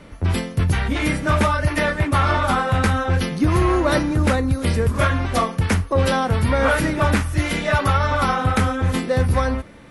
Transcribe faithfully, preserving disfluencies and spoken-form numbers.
He's no ordinary man. You and you and you should run, come. Oh, Lord of mercy. Run, come see a man. There's one.